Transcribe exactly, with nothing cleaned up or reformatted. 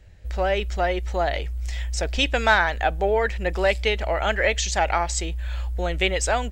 Play, play, play. So keep in mind, a bored, neglected, or under-exercised Aussie will invent its own